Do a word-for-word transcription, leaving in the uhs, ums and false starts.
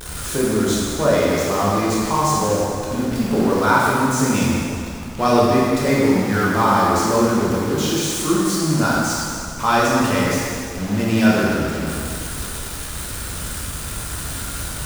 Fiddlers play as loudly as possible, and the people were laughing and singing, while a big table nearby was loaded with delicious fruits and nuts, pies and cakes, and many other